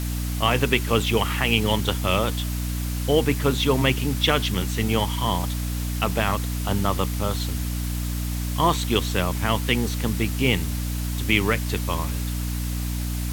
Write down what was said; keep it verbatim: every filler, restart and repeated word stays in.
either because you're hanging on to hurt or because you're making judgments in your heart about another person. Ask yourself how things can begin to be rectified.